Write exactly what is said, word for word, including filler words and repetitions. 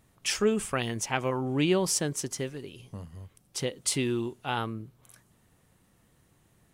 true friends have a real sensitivity mm-hmm. to, to um,